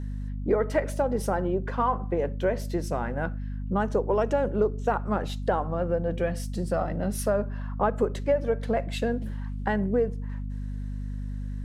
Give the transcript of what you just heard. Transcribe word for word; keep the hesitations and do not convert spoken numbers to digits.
You're a textile designer, you can't be a dress designer. And I thought, well, I don't look that much dumber than a dress designer. So I put together a collection, and with